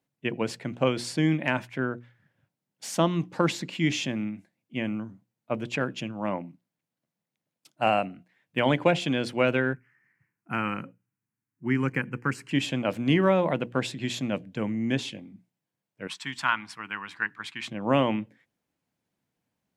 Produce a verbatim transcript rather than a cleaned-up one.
It was composed soon after some persecution in of the church in Rome. Um, the only question is whether uh, we look at the persecution of Nero or the persecution of Domitian. There's two times where there was great persecution in Rome.